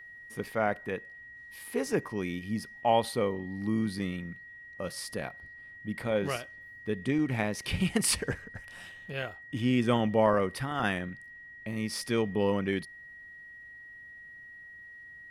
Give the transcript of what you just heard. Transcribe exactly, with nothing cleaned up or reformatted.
the fact that physically he's also losing a step because right. the dude has cancer. Yeah. He's on borrowed time and he's still blowing dudes.